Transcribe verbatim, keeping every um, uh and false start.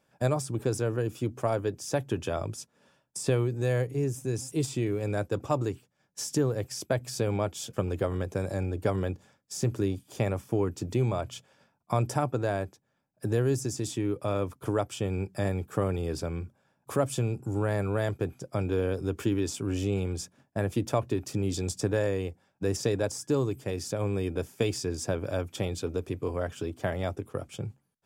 and also because there are very few private sector jobs. So there is this issue in that the public still expects so much from the government, and, and the government simply can't afford to do much. On top of that, there is this issue of corruption and cronyism. Corruption ran rampant under the previous regimes, and if you talk to Tunisians today, they say that's still the case, only the faces have, have changed of the people who are actually carrying out the corruption.